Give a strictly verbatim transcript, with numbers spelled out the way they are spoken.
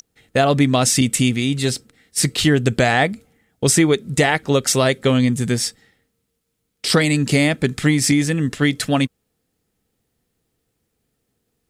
That'll be must-see T V. Just secured the bag. We'll see what Dak looks like going into this training camp and preseason and pre twenty.